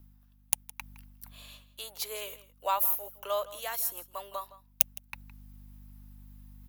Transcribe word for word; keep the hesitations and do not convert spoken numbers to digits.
Ije wafu klo iya sie kpangban.